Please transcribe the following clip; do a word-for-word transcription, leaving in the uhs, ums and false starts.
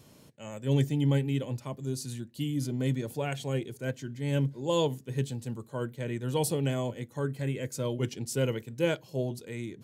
Uh, the only thing you might need on top of this is your keys and maybe a flashlight if that's your jam. Love the Hitch and Timber Card Caddy. There's also now a Card Caddy X L, which instead of a cadet holds a